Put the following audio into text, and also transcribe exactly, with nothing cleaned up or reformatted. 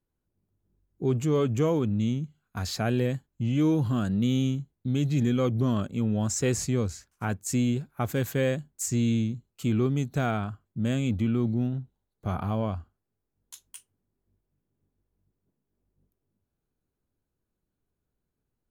Ojú ọjọ́ òní àṣálẹ́ yóò hàn ní méjìlélọ́gbọ̀n ìwọ̀n Celsius àti afẹ́fẹ́ ti kìlómítà mẹ́rìndínlógún per hour.